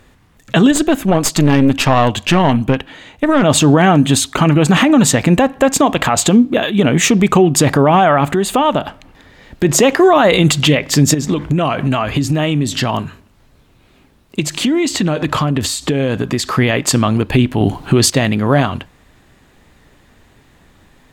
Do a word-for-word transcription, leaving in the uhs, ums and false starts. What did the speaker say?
Elizabeth wants to name the child John, but everyone else around just kind of goes, "Now, hang on a second, that, that's not the custom. You know, should be called Zechariah after his father." But Zechariah interjects and says, "Look, no, no, his name is John." It's curious to note the kind of stir that this creates among the people who are standing around.